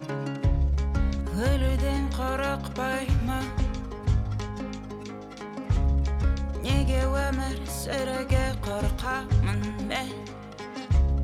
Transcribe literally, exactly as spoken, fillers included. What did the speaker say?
Ölüden qo'rqmayma, nega umr siriga qo'rqaman men?